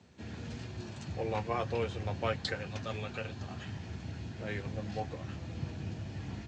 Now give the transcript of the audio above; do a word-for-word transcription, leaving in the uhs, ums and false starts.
Ollaan vähän toisella paikkeilla tällä kertaa. Ei ole mukana.